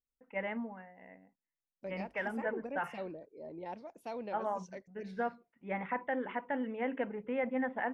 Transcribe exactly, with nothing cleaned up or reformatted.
كلام و يعني بجد الكلام حاساها ده مش مجرد صح. ساونا، يعني عارفه ساونا بس اه مش اكتر. بالظبط، يعني حتى ال... حتى المياه الكبريتيه دي انا